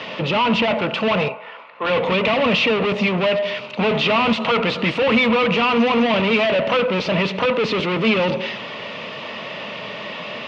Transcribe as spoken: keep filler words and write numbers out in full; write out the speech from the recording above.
John chapter twenty, real quick. I want to share with you what, what John's purpose, before he wrote John one one, he had a purpose, and his purpose is revealed